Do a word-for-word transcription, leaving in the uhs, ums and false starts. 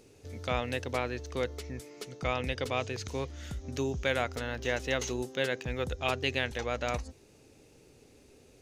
निकालने के बाद इसको निकालने के बाद इसको धूप पे रख लेना। जैसे आप धूप पे रखेंगे तो आधे घंटे बाद आप